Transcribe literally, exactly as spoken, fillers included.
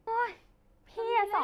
โอ้ยพี่อะสอ